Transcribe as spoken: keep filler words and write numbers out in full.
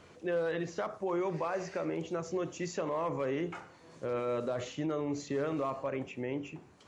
ele se apoiou basicamente nessa notícia nova aí, uh, da China anunciando, aparentemente,